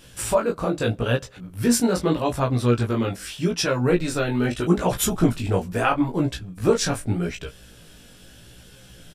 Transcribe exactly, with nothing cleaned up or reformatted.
volle Content-Brett, Wissen, das man drauf haben sollte, wenn man future-ready sein möchte und auch zukünftig noch werben und wirtschaften möchte.